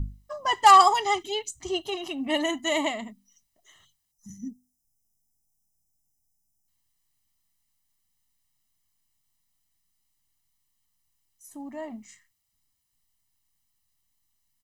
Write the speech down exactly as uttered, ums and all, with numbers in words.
तुम बताओ ना कि ठीक है कि गलत है। सूरज।